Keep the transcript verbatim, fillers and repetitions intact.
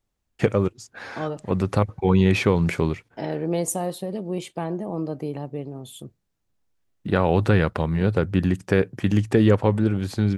Alırız. Olur. O da tam Konya işi olmuş olur. E, Rümeysa'ya söyle, bu iş bende, onda değil, haberin olsun. Ya o da yapamıyor da birlikte birlikte yapabilir misiniz